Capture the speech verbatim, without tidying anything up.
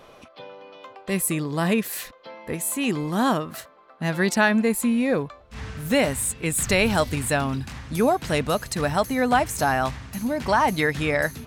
They see life. They see love. Every time they see you. This is Stay Healthy Zone, your playbook to a healthier lifestyle, and we're glad you're here.